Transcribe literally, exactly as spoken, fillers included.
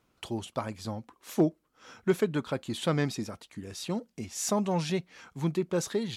Trousse par exemple, faux. Le fait de craquer soi-même ses articulations est sans danger. Vous ne déplacerez